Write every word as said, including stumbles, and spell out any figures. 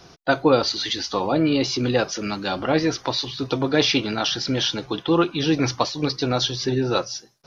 Такое сосуществование и ассимиляция многообразия способствуют обогащению нашей смешанной культуры и жизнеспособности нашей цивилизации.